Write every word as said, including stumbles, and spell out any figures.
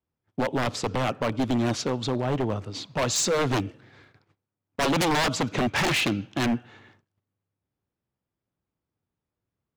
what life's about by giving ourselves away to others, by serving, by living lives of compassion and